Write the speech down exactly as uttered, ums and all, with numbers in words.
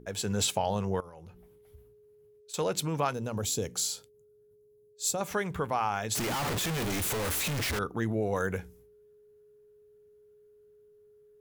lives in this fallen world. So let's move on to number six. Suffering provides the opportunity for a future reward.